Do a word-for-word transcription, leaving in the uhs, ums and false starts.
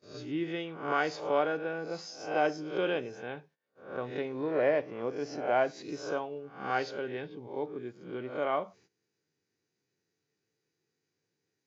vivem mais fora da, das cidades litorâneas, né? Então tem Lulé, tem outras cidades que são mais para dentro, um pouco dentro do litoral.